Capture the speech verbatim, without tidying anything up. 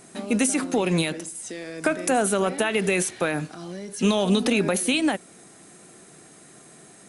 и до сих пор нет. Как-то залатали ДСП. Но внутри бассейна